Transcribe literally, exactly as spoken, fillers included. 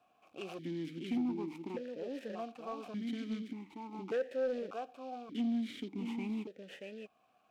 И за да не звучи много абстрактно, за мен това означава, когато, когато имаш отношение, отношение